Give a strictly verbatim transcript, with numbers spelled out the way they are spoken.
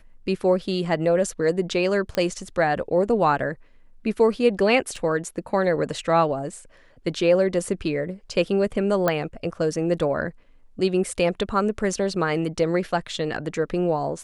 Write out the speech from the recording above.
before he had noticed where the jailer placed his bread or the water, before he had glanced towards the corner where the straw was, the jailer disappeared, taking with him the lamp and closing the door, leaving stamped upon the prisoner's mind the dim reflection of the dripping walls